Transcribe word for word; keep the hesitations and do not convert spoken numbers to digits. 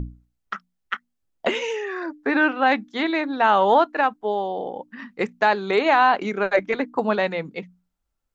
Pero Raquel es la otra, po. Está Lea y Raquel es como la enemiga.